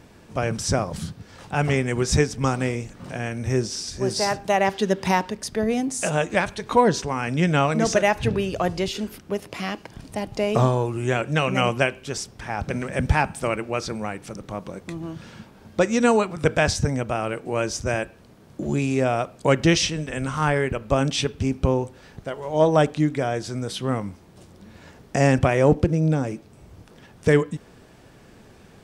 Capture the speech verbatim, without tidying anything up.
by himself. I mean, it was his money and his... his was that, that after the P A P experience? Uh, after Chorus Line, you know. And no, but said, after we auditioned with P A P that day? Oh, yeah. No, and no, that just P A P. And, and P A P thought it wasn't right for the public. Mm-hmm. But you know what the best thing about it was that we uh, auditioned and hired a bunch of people that were all like you guys in this room. And by opening night, they were...